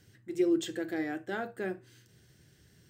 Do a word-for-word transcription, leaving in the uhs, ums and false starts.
где лучше какая атака.